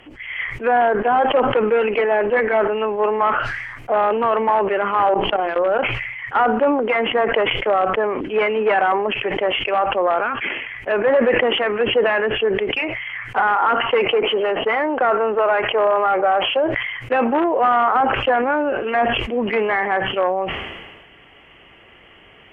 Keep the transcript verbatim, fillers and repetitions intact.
Ve daha çok da bölgelerde kadını vurmak normal bir hal sayılır. Adım Gençler Teşkilatı, yeni yaranmış bir teşkilat olarak böyle bir teşebbüs ileri sürdü ki aksiya keçirilsin kadın zoraki olana karşı ve bu aksiyanın bu günden həsr olunsun.